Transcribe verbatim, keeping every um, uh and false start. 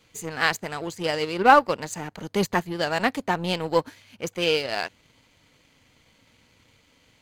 en la Astenagusia de Bilbao, con esa protesta ciudadana que también hubo este